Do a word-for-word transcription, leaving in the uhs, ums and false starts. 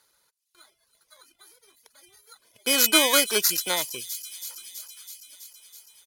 пизду выключить нафиг.